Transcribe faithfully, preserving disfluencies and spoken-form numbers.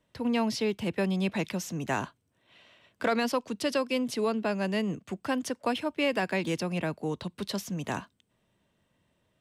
통령실 대변인이 밝혔습니다. 그러면서 구체적인 지원 방안은 북한 측과 협의해 나갈 예정이라고 덧붙였습니다.